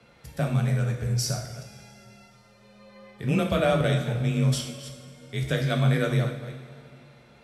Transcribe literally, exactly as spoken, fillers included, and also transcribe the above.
esta manera de pensar. En una palabra, hijos míos, esta es la manera de